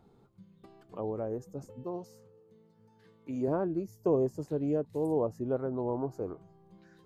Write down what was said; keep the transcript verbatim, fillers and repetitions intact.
Ahora estas dos. Y ya listo, eso sería todo. Así le renovamos el,